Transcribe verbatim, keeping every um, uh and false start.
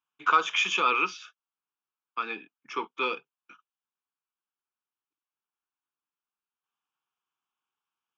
kaç kişi çağırırız? Hani çok da